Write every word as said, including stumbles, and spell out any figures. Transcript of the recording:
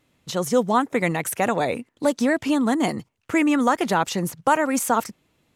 you'll want for your next getaway, like European linen, premium luggage options, buttery soft